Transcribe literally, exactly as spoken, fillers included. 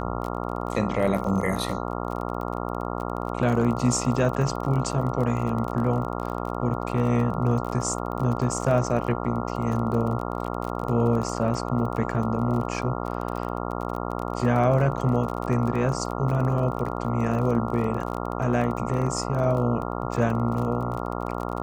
dentro de la congregación. Claro, y si ya te expulsan, por ejemplo, porque no te, no te estás arrepintiendo o estás como pecando mucho, ya ahora como tendrías una nueva oportunidad de volver a la iglesia, o ya no,